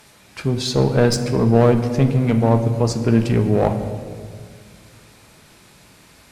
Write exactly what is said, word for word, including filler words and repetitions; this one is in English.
to so as to avoid thinking about the possibility of war.